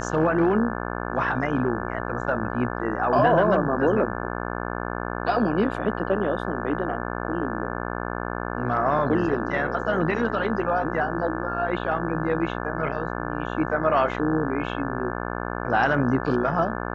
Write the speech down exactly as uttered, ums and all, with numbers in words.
بس هو لون وحماقي لون، يعني انت مثلا لما تيجي او ده زمان ما بقول لك. لا منير في حته ثانيه اصلا بعيدا عن كل ال ما اه كل يعني مثلا المديرين اللي طالعين دلوقتي عندك بقى ايش عمرو دياب، ايش تامر حسني، ايش تامر عاشور، ايش العالم دي كلها